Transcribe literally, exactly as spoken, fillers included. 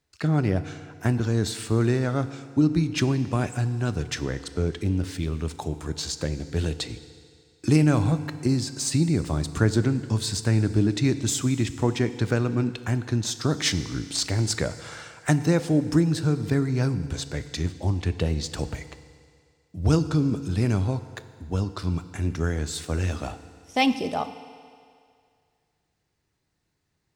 Scania, Andreas Folera, will be joined by another true expert in the field of corporate sustainability. Lena Höck is Senior Vice President of Sustainability at the Swedish Project Development and Construction Group Skanska, and therefore brings her very own perspective on today's topic. Welcome Lena Höck, welcome Andreas Folera. Thank you, Dom.